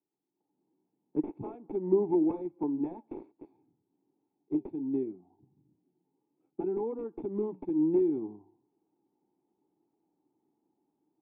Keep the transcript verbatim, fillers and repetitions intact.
It's time to move away from next into new. But in order to move to new,